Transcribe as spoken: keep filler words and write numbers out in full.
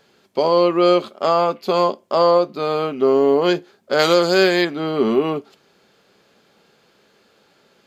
Baruch Ata Adonai Eloheinu